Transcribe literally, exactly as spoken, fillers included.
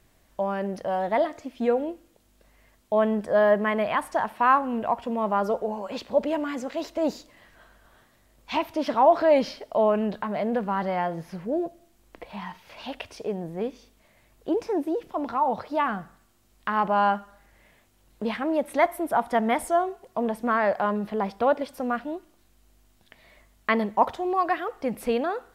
und äh, relativ jung. Und äh, meine erste Erfahrung mit Octomore war so, oh, ich probiere mal so richtig heftig rauchig. Und am Ende war der so perfekt in sich. Intensiv vom Rauch, ja. Aber wir haben jetzt letztens auf der Messe, um das mal ähm, vielleicht deutlich zu machen, einen Octomore gehabt, den Zehner.